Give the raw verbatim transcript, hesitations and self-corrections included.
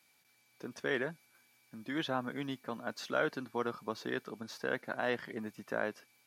Ten tweede, een duurzame unie kan uitsluitend worden gebaseerd op een sterke eigen identiteit.